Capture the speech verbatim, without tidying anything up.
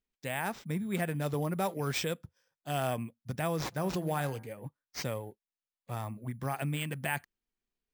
staff. Maybe we had another one about worship, um, but that was that was a while ago. So um, we brought Amanda back